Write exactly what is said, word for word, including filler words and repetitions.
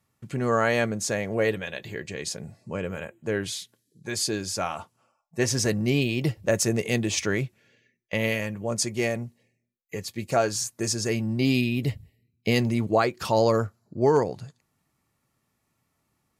entrepreneur I am and saying, wait a minute here, Jason, wait a minute. There's, this is, uh, this is a need that's in the industry. And once again, it's because this is a need in the white collar world.